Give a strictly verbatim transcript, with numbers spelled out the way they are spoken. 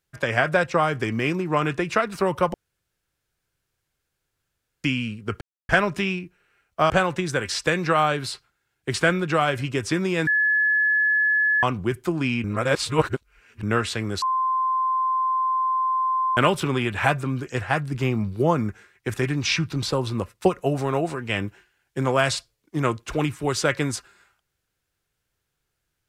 They had that drive. They mainly run it. They tried to throw a couple. The the penalty uh, penalties that extend drives, extend the drive. He gets in the end on with the lead, nursing this, and ultimately it had them. It had the game won if they didn't shoot themselves in the foot over and over again in the last, you know, twenty-four seconds